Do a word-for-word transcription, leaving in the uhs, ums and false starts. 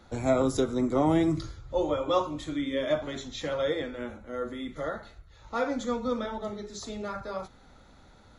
How's everything going? Oh, well, welcome to the uh, Appalachian Chalet and uh, R V Park. Everything's going good, man. We're going to get this scene knocked off.